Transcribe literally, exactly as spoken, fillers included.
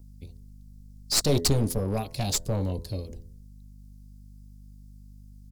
Stay tuned for a Rockcast promo code.